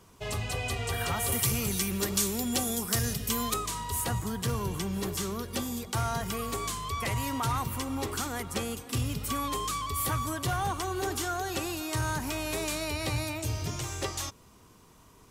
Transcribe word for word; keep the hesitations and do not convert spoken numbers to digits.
खास खेली मयूं मूं ग़लतियूं सब ॾोह मुंहिंजो ई आहे करे माफ़ मूंखां जेकी थियूं सब ॾोह मुंहिंजो ई आहे।